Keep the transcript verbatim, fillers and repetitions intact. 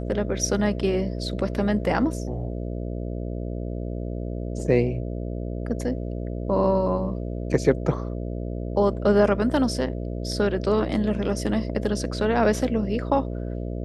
de la persona que supuestamente amas, Sí, ¿cachai? O, sí es cierto. o, o de repente, no sé, sobre todo en las relaciones heterosexuales, a veces los hijos